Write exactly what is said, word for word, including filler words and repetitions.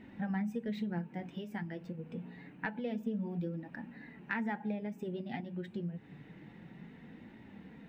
रोमांसे कशी वागतात हे सांगायचे होते. आपले असे होऊ देऊ नका. आज आपल्याला सेवेने अनेक गोष्टी मिळतात.